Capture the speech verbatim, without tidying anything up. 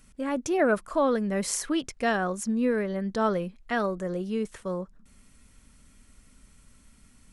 The idea of calling those sweet girls, Muriel and Dolly, elderly youthful.